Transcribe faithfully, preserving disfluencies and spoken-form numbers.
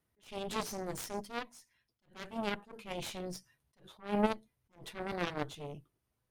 changes in the syntax, debugging applications, deployment, and terminology.